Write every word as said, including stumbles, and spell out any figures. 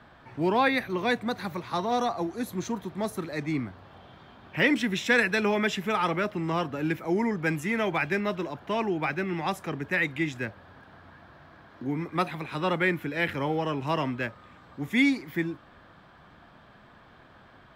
ورايح لغايه متحف الحضاره او اسم شرطه مصر القديمه. هيمشي في الشارع ده اللي هو ماشي فيه العربيات النهارده، اللي في اوله البنزينه وبعدين نادي الابطال وبعدين المعسكر بتاع الجيش ده، ومتحف الحضاره باين في الاخر اهو ورا الهرم ده. وفي في ال...